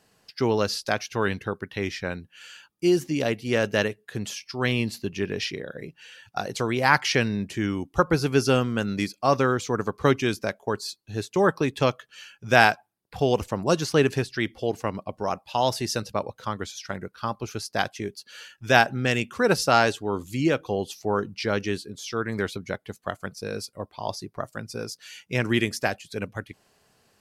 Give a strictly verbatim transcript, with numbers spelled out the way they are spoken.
textualist statutory interpretation is the idea that it constrains the judiciary. Uh, it's a reaction to purposivism and these other sort of approaches that courts historically took that pulled from legislative history, pulled from a broad policy sense about what Congress is trying to accomplish with statutes, that many criticize were vehicles for judges inserting their subjective preferences or policy preferences and reading statutes in a particular